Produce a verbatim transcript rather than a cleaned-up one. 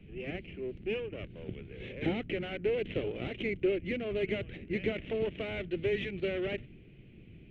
The actual build-up over there. How can I do it so? I can't do it. You know, they got, you got four or five divisions there, right?